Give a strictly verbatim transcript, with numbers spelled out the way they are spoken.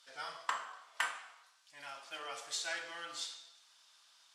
They're done. And I'll clear off the sideburns.